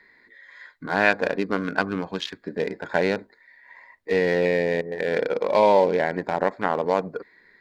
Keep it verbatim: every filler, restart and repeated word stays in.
معايا تقريبًا من قبل ما أخُش ابتدائي تخيّل؟ آآ آه، يعني اتعرّفنا على بعض